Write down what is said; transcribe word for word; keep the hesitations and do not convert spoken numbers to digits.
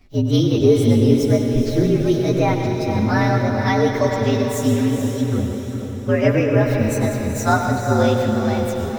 Indeed, it is an amusement peculiarly adapted to the mild and highly cultivated scenery of England, where every roughness has been softened away from the landscape.